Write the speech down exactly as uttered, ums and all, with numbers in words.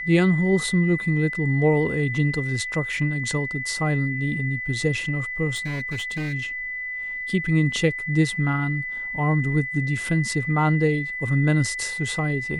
The unwholesome-looking little moral agent of destruction exulted silently in the possession of personal prestige, keeping in check this man armed with the defensive mandate of a menaced society.